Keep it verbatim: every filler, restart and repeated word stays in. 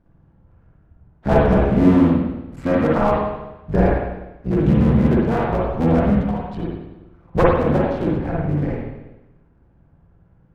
Have you figured out that if you need to talk about who have you talked to? What connections have you made?